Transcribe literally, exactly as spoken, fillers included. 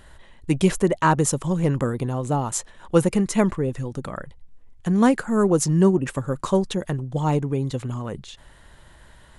The gifted Abbess of Hohenberg in Alsace was a contemporary of Hildegard, and like her was noted for her culture and wide range of knowledge.